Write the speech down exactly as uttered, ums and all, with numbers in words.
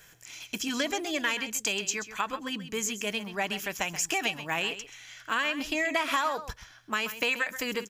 If you live in the United States, you're probably busy getting ready for Thanksgiving, right? I'm here to help. My favorite food of